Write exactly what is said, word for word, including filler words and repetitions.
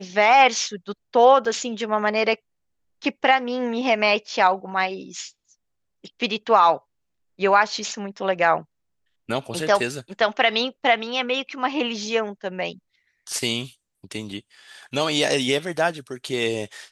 universo, do todo, assim, de uma maneira que para mim me remete a algo mais espiritual. E eu acho isso muito legal. Não, com Então, certeza. então para mim, para mim é meio que uma religião também. Sim, entendi. Não, e é, e é verdade, porque